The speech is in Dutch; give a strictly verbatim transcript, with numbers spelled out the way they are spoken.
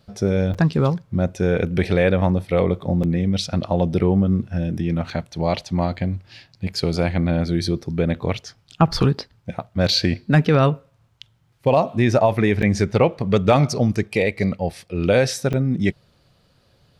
Met, uh, Dankjewel. Met uh, het begeleiden van de vrouwelijke ondernemers en alle dromen uh, die je nog hebt waar te maken. Ik zou zeggen, uh, sowieso tot binnenkort. Absoluut. Ja, merci. Dankjewel. Voilà, deze aflevering zit erop. Bedankt om te kijken of luisteren. Je